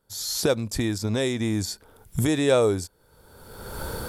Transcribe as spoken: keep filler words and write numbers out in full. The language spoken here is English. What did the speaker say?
seventies and eighties videos.